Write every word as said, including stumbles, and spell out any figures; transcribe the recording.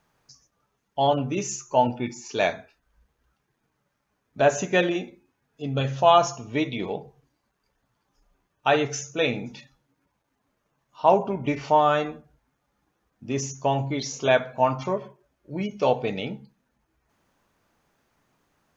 on this concrete slab. Basically, in my first video, I explained how to define this concrete slab contour with opening.